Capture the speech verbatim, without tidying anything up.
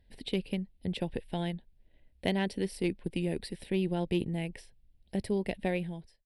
of the chicken and chop it fine. Then add to the soup with the yolks of three well-beaten eggs. Let all get very hot.